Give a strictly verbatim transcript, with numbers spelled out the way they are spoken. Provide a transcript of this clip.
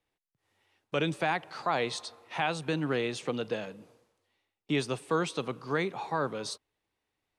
But in fact, Christ has been raised from the dead. He is the first of a great harvest,